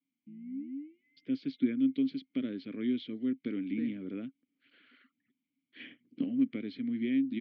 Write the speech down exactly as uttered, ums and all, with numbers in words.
Estás estudiando entonces para desarrollo de software, pero en línea, Sí. ¿verdad? No, me parece muy bien.